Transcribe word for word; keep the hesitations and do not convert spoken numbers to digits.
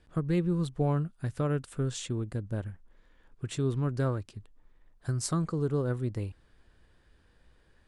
Her baby was born. I thought at first she would get better, but she was more delicate and sunk a little every day.